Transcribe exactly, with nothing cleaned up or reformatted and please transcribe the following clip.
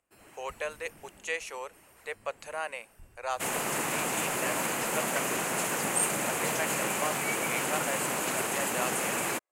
Hotel ਦੇ ਉੱਚੇ ਸ਼ੋਰ ਤੇ ਪੱਥਰਾਂ ਨੇ ਰਾਤ ਨੂੰ ਨੀਂਦ ਲੈ ਮੁਸ਼ਕਲ ਕਰ ਦਿੱਤੀ ਅਤੇ ਮੈਂ ਡੱਬਾ ਵੀ ਹੇਠਾਂ ਮਹਿਸੂਸ ਕਰਦਿਆਂ ਜਾ ਰਿਹਾ।